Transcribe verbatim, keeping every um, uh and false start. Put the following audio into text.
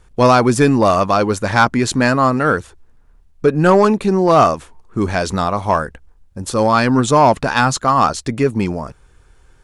While I was in love, I was the happiest man on earth. But no one can love who has not a heart, and so I am resolved to ask Oz to give me one.